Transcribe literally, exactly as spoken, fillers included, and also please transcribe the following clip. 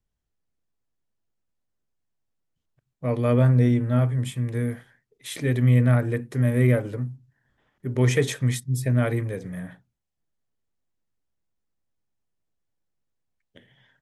Vallahi ben de iyiyim. Ne yapayım şimdi? İşlerimi yeni hallettim, eve geldim. Bir boşa çıkmıştım, seni arayayım dedim ya.